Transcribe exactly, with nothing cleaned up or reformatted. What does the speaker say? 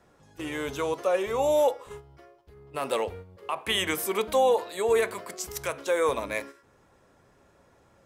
っていう状態をなんだろうアピールするとようやく口使っちゃうようなね